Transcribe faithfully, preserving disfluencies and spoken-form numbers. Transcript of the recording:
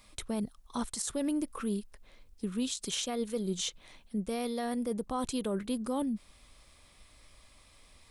when, after swimming the creek, they reached the Shell village and there learned that the party had already gone.